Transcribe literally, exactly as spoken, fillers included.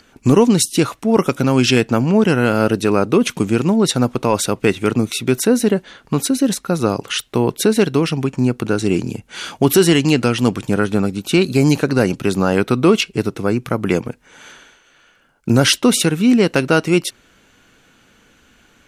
Но ровно с тех пор, как она уезжает на море, родила дочку, вернулась, она пыталась опять вернуть к себе Цезаря, но Цезарь сказал, что Цезарь должен быть не подозрение. У Цезаря не должно быть нерожденных детей, я никогда не признаю эту дочь, это твои проблемы. На что Сервилия тогда ответила: